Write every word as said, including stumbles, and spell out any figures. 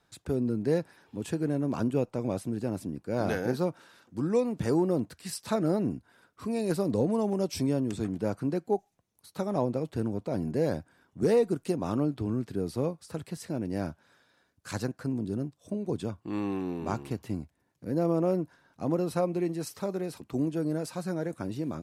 싶었는데 뭐 최근에는 안 좋았다고 말씀드리지 않았습니까? 네. 그래서 물론 배우는 특히 스타는 흥행에서 너무너무나 중요한 요소입니다. 근데 꼭 스타가 나온다고 되는 것도 아닌데 왜 그렇게 많은 돈을 들여서 스타를 캐스팅하느냐. 가장 큰 문제는 홍보죠. 음. 마케팅. 왜냐하면은 아무래도 사람들이 이제 스타들의 동정이나 사생활에 관심이 많,